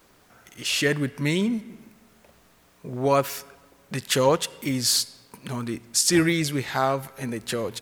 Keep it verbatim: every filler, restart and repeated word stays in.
He shared with me what the church is, you know, the series we have in the church.